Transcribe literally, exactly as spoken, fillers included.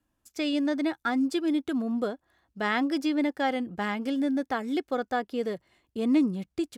ചെയ്യുന്നതിന് അഞ്ച് മിനിറ്റ് മുമ്പ് ബാങ്ക് ജീവനക്കാരൻ ബാങ്കിൽ നിന്ന് തള്ളിപ്പുറത്താക്കിയത് എന്നെ ഞെട്ടിച്ചു.